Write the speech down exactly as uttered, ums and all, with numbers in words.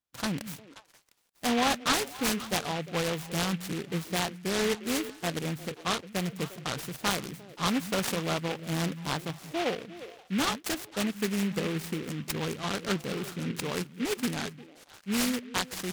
timing. And what I think that all boils down to is that there is evidence that art benefits our societies on a social level and as a whole, not just benefiting those who enjoy art or those who enjoy making art. You actually